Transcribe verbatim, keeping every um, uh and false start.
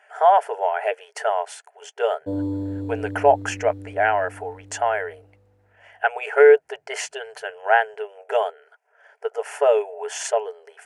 Half of our heavy task was done when the clock struck the hour for retiring, and we heard the distant and random gun that the foe was sullenly